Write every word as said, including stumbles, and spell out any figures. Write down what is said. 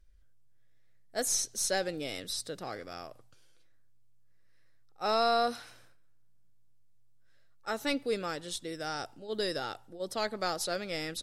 That's seven games to talk about. Uh, I think we might just do that. We'll do that. We'll talk about seven games.